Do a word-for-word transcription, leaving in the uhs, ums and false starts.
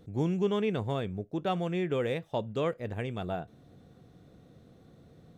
গুণগুণনি নহয় মুকুতামণিৰ দৰে শব্দৰ এধাৰী মালা